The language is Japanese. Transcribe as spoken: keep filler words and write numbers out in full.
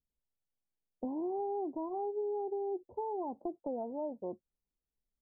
おー、場合による、今日はちょっとやばいぞ